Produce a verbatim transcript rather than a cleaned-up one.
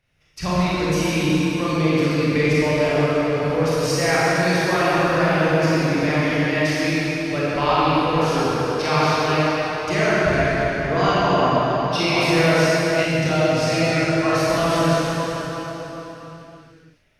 Tony Petit from Major League Baseball Network. Of course, the staff, Chris Ryan Burkhead, is going to be back here next week, but Bobby Corser, Josh Light, Derek Peck, Ron Barr, James Harris, and Doug Zanger, our sponsors.